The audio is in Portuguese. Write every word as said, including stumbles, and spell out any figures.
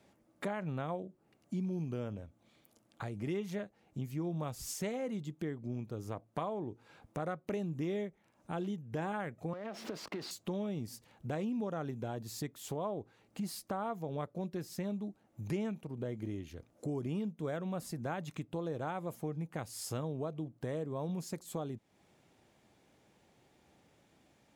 carnal e mundana. A igreja enviou uma série de perguntas a Paulo para aprender a lidar com estas questões da imoralidade sexual que estavam acontecendo dentro da igreja. Corinto era uma cidade que tolerava a fornicação, o adultério, a homossexualidade.